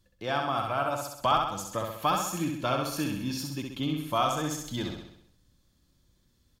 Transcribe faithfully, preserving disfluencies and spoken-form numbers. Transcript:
é amarrar as patas para facilitar o serviço de quem faz a esquila.